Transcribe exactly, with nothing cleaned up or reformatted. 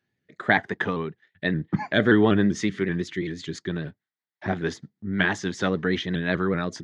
crack the code, and everyone in the seafood industry is just gonna have this massive celebration, and everyone else